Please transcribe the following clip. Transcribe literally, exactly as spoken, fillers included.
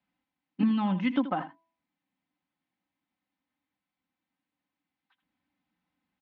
Non, du tout pas.